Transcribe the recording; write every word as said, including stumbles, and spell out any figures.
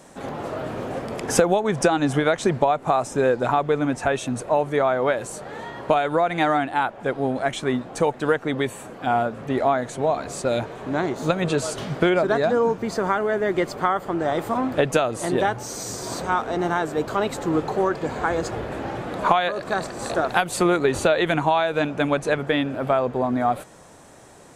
So what we've done is we've actually bypassed the, the hardware limitations of the iOS by writing our own app that will actually talk directly with uh, the I X Y. So nice. Let me just boot so up the app. So that little piece of hardware there gets power from the iPhone? It does, and yeah. that's how, and it has Iconics to record the highest higher broadcast stuff. Absolutely, so even higher than, than what's ever been available on the iPhone.